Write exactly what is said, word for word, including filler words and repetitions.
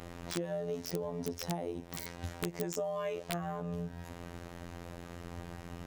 journey to undertake, because I am